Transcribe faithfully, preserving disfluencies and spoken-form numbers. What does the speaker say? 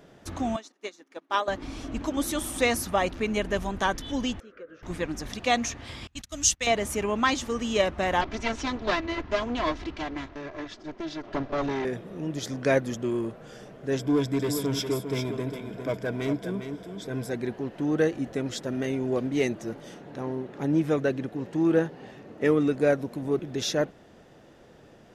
Com a estratégia de Kampala e como o seu sucesso vai depender da vontade política dos governos africanos e de como espera ser uma mais-valia para a presença angolana da União Africana. A estratégia de Kampala é um dos legados do, das duas direções que eu tenho dentro do departamento. Temos a agricultura e temos também o ambiente. Então, a nível da agricultura, é o legado que vou deixar.